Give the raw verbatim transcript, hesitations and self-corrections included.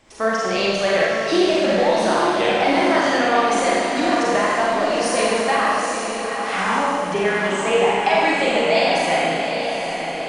First and Ames later, he hit the bullseye. Yeah. And then President Obama said, you have to back up what you say with facts. How dare he say that? Everything that they have said